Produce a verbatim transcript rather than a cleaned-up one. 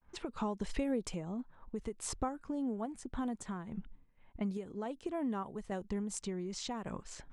Let's recall the fairy tale with its sparkling once upon a time, and yet like it or not without their mysterious shadows.